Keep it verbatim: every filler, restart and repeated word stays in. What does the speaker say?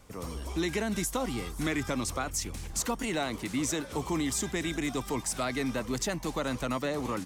Le grandi storie meritano spazio. Scoprila anche diesel o con il super ibrido Volkswagen da duecentoquarantanove euro al